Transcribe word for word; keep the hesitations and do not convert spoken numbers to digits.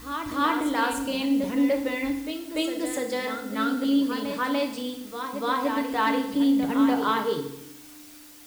ठाड लास्केन ढंढ पिण पिंक सजर नांगली मेघालय जी वाहिद तारीख़ी ढंढ आहे।